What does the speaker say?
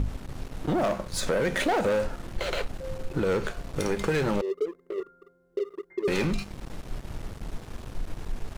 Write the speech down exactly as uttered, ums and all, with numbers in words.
Well, it's very clever. Look, when we put it on him,